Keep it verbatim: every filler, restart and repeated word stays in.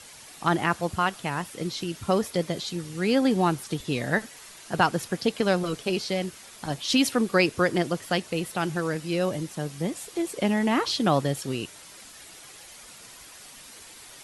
on Apple Podcasts, and she posted that she really wants to hear about this particular location. Uh, she's from Great Britain, it looks like, based on her review. And so this is international this week.